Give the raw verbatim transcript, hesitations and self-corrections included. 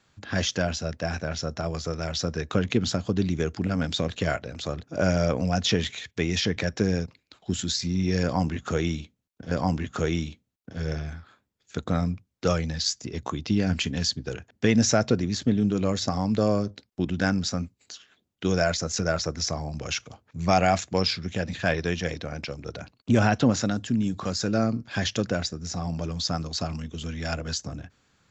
هشت درصد، ده درصد، دوازده درصد، کاری که مثلا خود لیورپول هم امسال کرده. امسال اومد شرک به یه شرکت خصوصی آمریکایی آمریکایی فکر کنم داینستی اکویتی همچین اسمی داره، بین صد تا دویست میلیون دلار سهام داد، حدوداً مثلا دو درصد سه درصد سهام باشگاه، و رفت با شروع کردن خریدای جدید رو انجام دادن. یا حتی مثلا تو نیوکاسل هم هشتاد درصد سهام بالا اون صندوق سرمایه گذاری عربستانه.